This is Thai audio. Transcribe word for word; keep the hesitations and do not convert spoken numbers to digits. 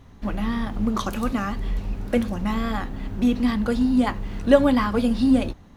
หัวหน้ามึงขอโทษนะเป็นหัวหน้าบีบงานก็เหี้ยเรื่องเวลาก็ยังเหี้ย